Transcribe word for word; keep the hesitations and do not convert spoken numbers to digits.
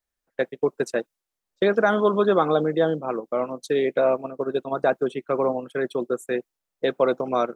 এটাকে করতে চায়, সেক্ষেত্রে আমি বলবো যে বাংলা মিডিয়ামই ভালো। কারণ হচ্ছে এটা মনে করো যে তোমার জাতীয় শিক্ষাক্রম অনুসারে চলতেছে। এরপরে তোমার